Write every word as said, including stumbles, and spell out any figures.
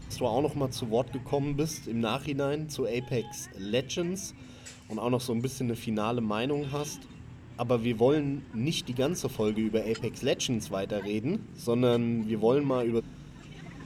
dass du auch noch mal zu Wort gekommen bist im Nachhinein zu Apex Legends und auch noch so ein bisschen eine finale Meinung hast. Aber wir wollen nicht die ganze Folge über Apex Legends weiterreden, sondern wir wollen mal über